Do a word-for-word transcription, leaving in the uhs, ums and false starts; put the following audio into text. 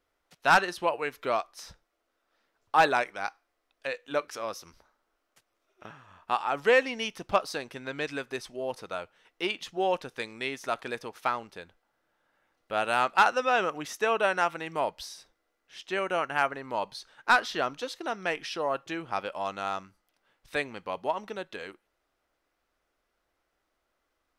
That is what we've got. I like that. It looks awesome. I really need to put something in the middle of this water, though. Each water thing needs like a little fountain. But um, at the moment, we still don't have any mobs. Still don't have any mobs. Actually, I'm just going to make sure I do have it on um, Thingamabob. What I'm going to do...